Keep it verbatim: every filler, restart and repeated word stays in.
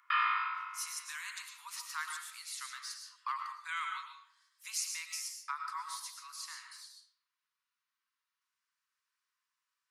Since the range of both types of instruments are comparable, this makes acoustical sense.